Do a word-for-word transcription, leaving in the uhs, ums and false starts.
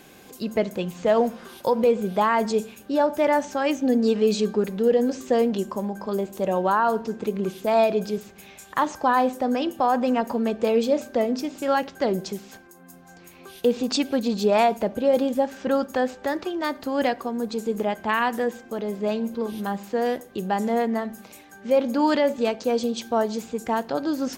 hipertensão, obesidade e alterações no níveis de gordura no sangue, como colesterol alto, triglicérides, as quais também podem acometer gestantes e lactantes. Esse tipo de dieta prioriza frutas tanto in natura como desidratadas, por exemplo, maçã e banana, verduras, e aqui a gente pode citar todos os